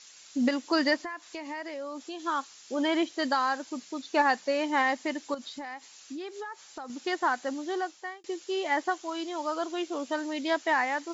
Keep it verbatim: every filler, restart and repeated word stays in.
बिल्कुल, जैसे आप कह रहे हो कि हाँ, उन्हें रिश्तेदार कुछ-कुछ कहते हैं, फिर कुछ है। ये बात सबके साथ है मुझे लगता है, क्योंकि ऐसा कोई नहीं होगा, अगर कोई सोशल मीडिया पे आया तो